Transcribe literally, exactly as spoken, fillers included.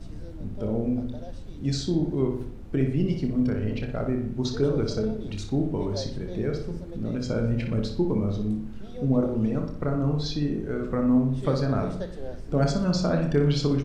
Então, isso uh, previne que muita gente acabe buscando essa desculpa ou esse pretexto, não necessariamente uma desculpa, mas um, um argumento para não, se, uh, para não fazer nada. Então, essa mensagem em termos de saúde